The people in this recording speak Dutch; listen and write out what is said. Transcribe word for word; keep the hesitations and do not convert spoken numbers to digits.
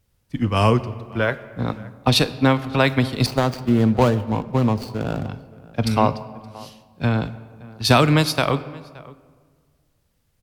die überhaupt op de plek. Ja. Als je het nou vergelijkt met je installatie die je in Boijmans uh, hebt mm. gehad, uh, zouden mensen daar ook